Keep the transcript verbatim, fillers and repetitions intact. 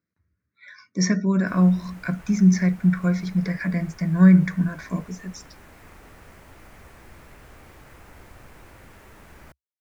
Deshalb wurde auch ab diesem Zeitpunkt häufig mit der Kadenz der neuen Tonart fortgesetzt.